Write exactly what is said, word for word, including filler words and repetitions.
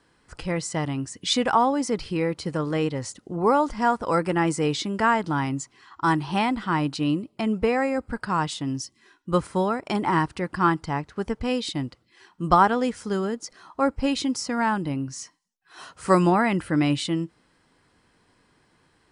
Care settings should always adhere to the latest World Health Organization guidelines on hand hygiene and barrier precautions before and after contact with a patient, bodily fluids, or patient surroundings. For more information,